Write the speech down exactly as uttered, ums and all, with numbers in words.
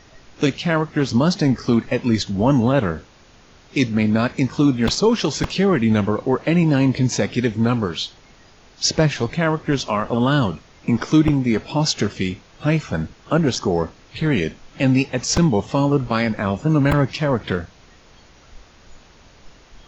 The characters must include at least one letter. It may not include your social security number or any nine consecutive numbers. Special characters are allowed, including the apostrophe, hyphen, underscore, period, and the at symbol followed by an alphanumeric character.